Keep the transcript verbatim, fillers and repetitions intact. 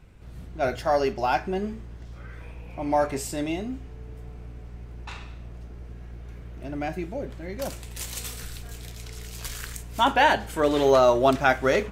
Got a Charlie Blackmon, a Marcus Semien, and a Matthew Boyd. There you go. Not bad for a little uh, one-pack rig.